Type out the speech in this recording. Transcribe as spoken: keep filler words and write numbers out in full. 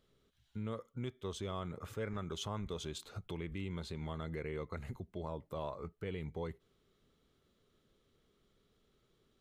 No nyt tosiaan Fernando Santosista tuli viimeisin manageri, joka niinku puhaltaa pelin poikki.